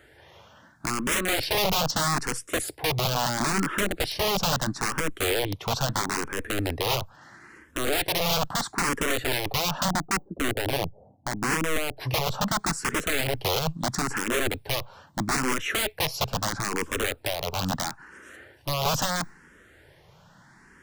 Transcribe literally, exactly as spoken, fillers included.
어, 미얀마 시민단체 저스티스 포 미얀마는 한국의 시민사회단체와 함께 이 조사 결과를 발표했는데요. 어, 이들은 포스코 인터내셔널과 한국가스공단은 어, 미얀마 국영 석유가스 회사와 함께 이천사 년부터 미얀마 슈액가스 개발 사업을 벌여왔다라고 합니다. 어, 그래서